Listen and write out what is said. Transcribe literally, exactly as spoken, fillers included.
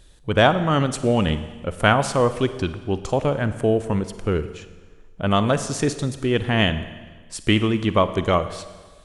Without a moment's warning, a fowl so afflicted will totter and fall from its perch, and unless assistance be at hand, speedily give up the ghost.